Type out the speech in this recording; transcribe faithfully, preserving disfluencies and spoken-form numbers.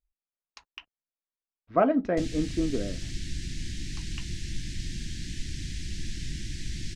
Valentine en chieng' johera.